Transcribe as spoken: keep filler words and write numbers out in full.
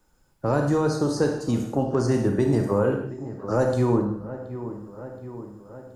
Radio associative composée de bénévoles, radio